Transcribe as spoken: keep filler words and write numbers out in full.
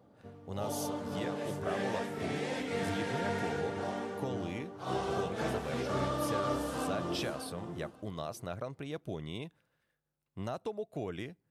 У нас є у правилах пункт, згідно якого, коли гонка завершується за часом, як у нас на Гран-прі Японії, на тому колі